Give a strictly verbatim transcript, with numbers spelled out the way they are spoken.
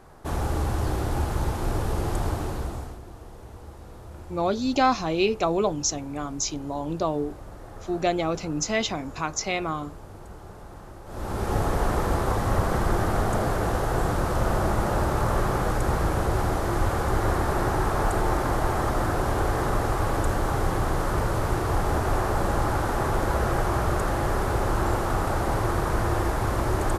我依家喺九龍城岩前朗道，附近有停車場泊車嗎？